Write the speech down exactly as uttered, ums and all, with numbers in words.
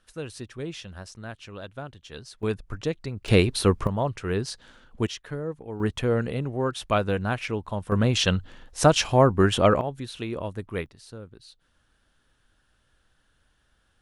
The situation has natural advantages with projecting capes or promontories which curve or return inwards by their natural conformation. Such harbors are obviously of the greatest service.